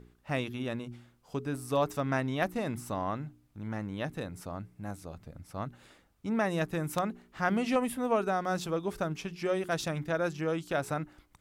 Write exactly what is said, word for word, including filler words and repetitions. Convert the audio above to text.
حقیقی یعنی خود ذات و منیت انسان، یعنی منیت انسان نه ذات انسان، این منیت انسان همه جا میتونه وارد عمل شه و گفتم چه جایی قشنگتر از جایی که اصلا